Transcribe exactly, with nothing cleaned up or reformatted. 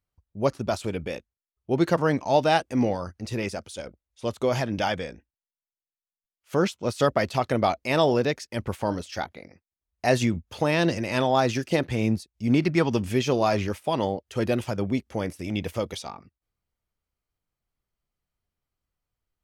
What's the best way to bid? We'll be covering all that and more in today's episode. So let's go ahead and dive in. First, let's start by talking about analytics and performance tracking. As you plan and analyze your campaigns, you need to be able to visualize your funnel to identify the weak points that you need to focus on.